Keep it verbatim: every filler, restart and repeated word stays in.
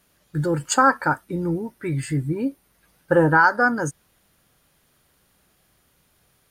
Kdor čaka in v upih živi, prerada nazaj ne pride.